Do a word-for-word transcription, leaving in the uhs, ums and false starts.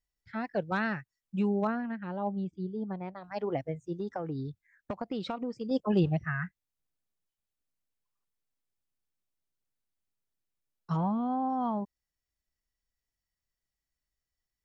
ถ้าเกิดว่ายูว่างนะคะเรามีซีรีส์มาแนะนำให้ดูแหละเป็นซีรีส์เกาหลีปกติชอบดูซีรีส์เกาหลีไหมคะอ๋อ